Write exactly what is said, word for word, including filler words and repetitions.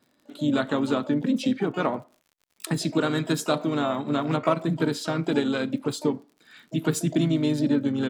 chi l'ha causato in principio, però è sicuramente stata una, una, una parte interessante del, di, questo, di questi primi mesi del duemilaventi.